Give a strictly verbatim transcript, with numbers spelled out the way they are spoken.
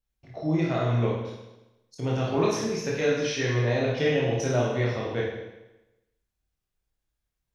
ניכוי העמלות. זאת אומרת, אנחנו לא צריכים להסתכל על זה שמנהל הקרן רוצה להרוויח הרבה.